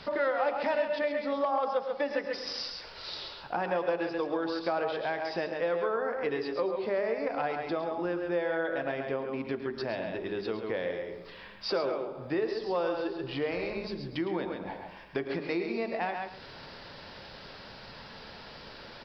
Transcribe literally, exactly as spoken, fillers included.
I cannot change the laws of physics. I know that is the worst Scottish accent ever. It is okay. I don't live there, and I don't need to pretend. It is okay. So, this was James Doohan, the Canadian actor.